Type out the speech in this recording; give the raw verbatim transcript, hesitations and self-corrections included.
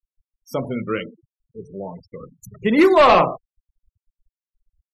something to drink. It's a long story. Can you, uh,